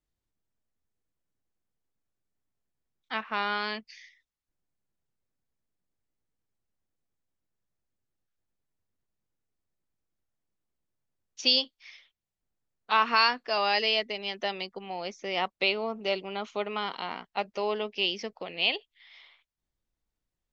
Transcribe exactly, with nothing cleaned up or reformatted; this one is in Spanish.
Ajá. Sí. Ajá, cabal, ella tenía también como ese apego de alguna forma a, a todo lo que hizo con él.